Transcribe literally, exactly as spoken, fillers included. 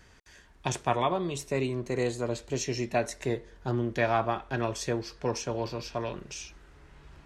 Es parlava amb misteri i interès de les preciositats que amuntegava en els seus polsegosos salons.